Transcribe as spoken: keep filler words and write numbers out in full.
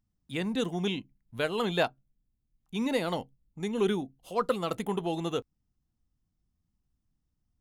എന്റെ റൂമിൽ വെള്ളമില്ല. ഇങ്ങനെയാണോ നിങ്ങൾ ഒരു ഹോട്ടൽ നടത്തിക്കൊണ്ടു പോകുന്നത്?